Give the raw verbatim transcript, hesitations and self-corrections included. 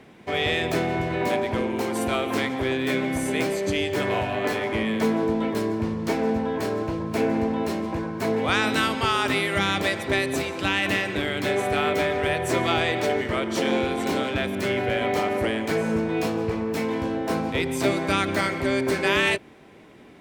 And the ghost of Hank Williams sings cheating hard again. Well, now Marty Robbins, Betsy Clyde, and Ernest Tubb and Red Savine, Jimmy Rogers and the Lefty Bear, my friends. It's so dark on good tonight.